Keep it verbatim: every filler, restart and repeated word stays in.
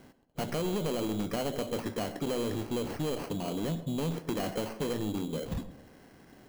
A causa de la limitada capacitat i la legislació a Somàlia, molts pirates eren lliures.